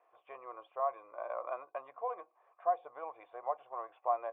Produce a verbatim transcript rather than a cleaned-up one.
It's genuine Australian. Uh, and, and you're calling it traceability, so you might just want to explain that.